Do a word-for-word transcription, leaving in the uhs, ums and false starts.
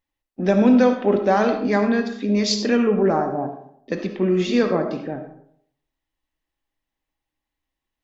Damunt del portal hi ha una finestra lobulada, de tipologia gòtica.